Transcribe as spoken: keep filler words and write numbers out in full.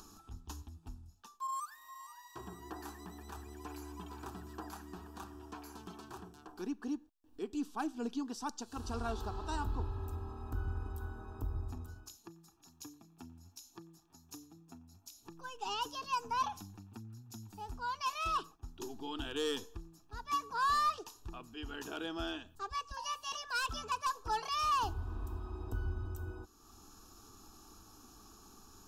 करीब करीब पचासी लड़कियों के साथ चक्कर चल रहा है उसका, पता है आपको? कोई गया क्या रे अंदर? ये कौन है रे? तू कौन है रे? अबे कौन? अब भी बैठा रे मैं। अबे तुझे तेरी माँ की कसम खोल रे।